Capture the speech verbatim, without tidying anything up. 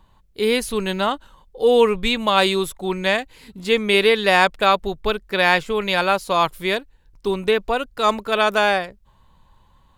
एह् सुनना होर बी मायूस-कुन ऐ जे मेरे लैपटाप उप्पर क्रैश होने आह्‌ला साफ्टवेयर तुं'दे पर कम्म करा दा ऐ।